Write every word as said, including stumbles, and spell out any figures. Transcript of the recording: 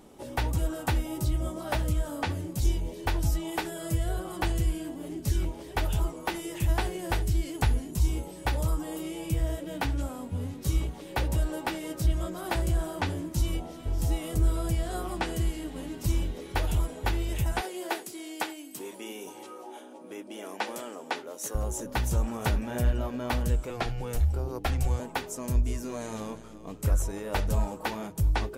C'est tout ça moi mais la main les cœurs en moins, car puis moi tout sans besoin. En cassé à dans coin.